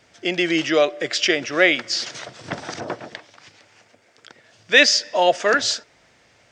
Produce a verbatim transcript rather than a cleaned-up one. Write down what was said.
individual exchange rates. This offers